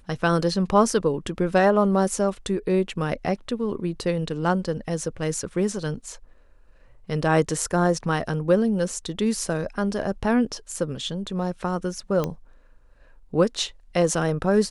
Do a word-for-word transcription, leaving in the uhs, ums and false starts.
I found it impossible to prevail on myself to urge my actual return to London as a place of residence, and I disguised my unwillingness to do so under apparent submission to my father's will, which, as I imposed